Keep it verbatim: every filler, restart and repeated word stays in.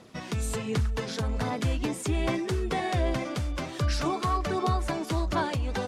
сүйікті жанға деген сенімді жоғалтып алсаң сол қайғы